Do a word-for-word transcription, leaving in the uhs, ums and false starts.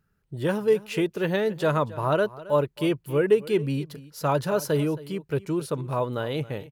यह वे क्षेत्र हैं जहाँ भारत और केप वर्डे के बीच साझा सहयोग की प्रचुर संभावनाएँ हैं।